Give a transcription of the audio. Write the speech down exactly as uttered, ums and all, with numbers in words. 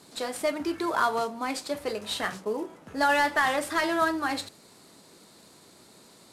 Just seventy-two hour moisture filling shampoo. L'Oreal Paris Hyaluronic Moisture